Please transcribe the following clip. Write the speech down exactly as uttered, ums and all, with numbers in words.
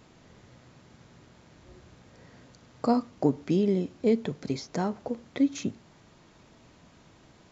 как купили эту приставку ты чего